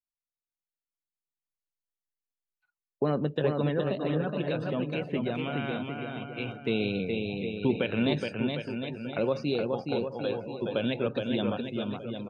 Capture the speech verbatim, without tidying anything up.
Bueno, me te recomiendo que hay una aplicación que se llama este Super N E S, algo así, algo así, Super N E S creo que se llama.